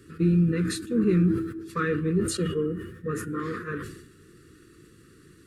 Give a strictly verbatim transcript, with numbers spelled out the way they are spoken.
Being next to him five minutes ago was now an